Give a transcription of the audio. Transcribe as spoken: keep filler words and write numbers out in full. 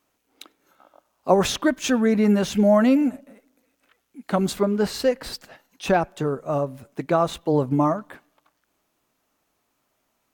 Our scripture reading this morning comes from the sixth chapter of the Gospel of Mark.